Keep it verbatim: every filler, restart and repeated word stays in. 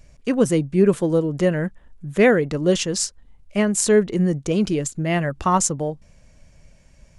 It was a beautiful little dinner, very delicious, and served in the daintiest manner possible.